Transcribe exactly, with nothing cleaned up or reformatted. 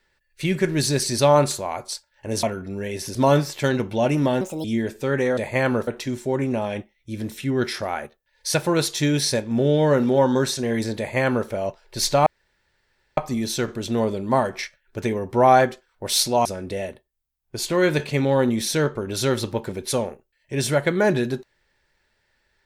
Few could resist his onslaughts, and his honored and raised his month turned to bloody month, and the year third heir to hammer at two forty-nine, even fewer tried. Sepphoris too sent more and more mercenaries into Hammerfell to stop the usurper's northern march, but they were bribed or slaughtered as undead. The story of the Camoran usurper deserves a book of its own. It is recommended that